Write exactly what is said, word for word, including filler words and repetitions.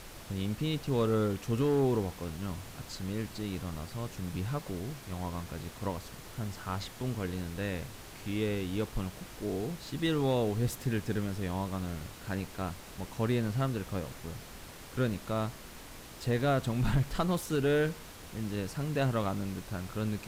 인피니티 워를 조조로 봤거든요. 아침 일찍 일어나서 준비하고 영화관까지 걸어갔습니다. 한 사십 분 걸리는데 귀에 이어폰을 꽂고 시빌워 오에스티를 들으면서 영화관을 가니까 뭐 거리에는 사람들이 거의 없고요. 그러니까 제가 정말 타노스를 이제 상대하러 가는 듯한 그런 느낌